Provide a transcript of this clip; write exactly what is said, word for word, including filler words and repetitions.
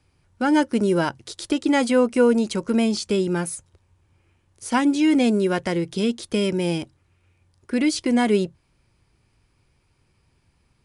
我が国は危機的な状況に直面しています。さんじゅうねんにわたる景気低迷、苦しくなる一